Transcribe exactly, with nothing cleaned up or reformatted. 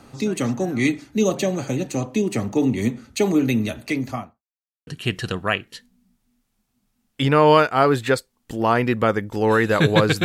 雕像公園，呢個將會係一座雕像公園，將會令人驚嘆。The kid to the right. You know what? I was just blinded by the glory that was